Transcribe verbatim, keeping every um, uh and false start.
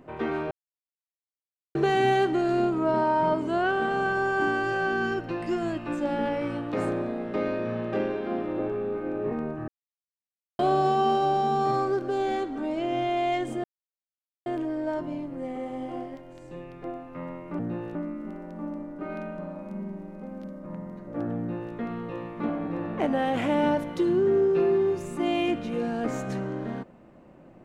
Remember all the good times. All the memories and lovingness. And I have to say just